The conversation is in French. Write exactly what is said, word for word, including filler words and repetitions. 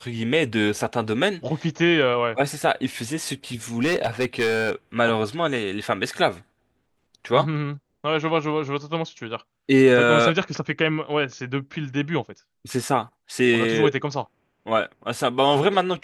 entre guillemets, de certains domaines. Profiter, euh, ouais. Ouais, c'est ça. Ils faisaient ce qu'ils voulaient avec, euh, malheureusement, les, les femmes esclaves. Tu vois? Mhm. Ouais, je vois, je vois, je vois totalement ce que tu veux dire. Et Ça, donc, ça euh, veut dire que ça fait quand même, ouais, c'est depuis le début, en fait. c'est ça. On a toujours C'est été comme ça. Ouais. Ouais, ça, bah, en vrai, maintenant,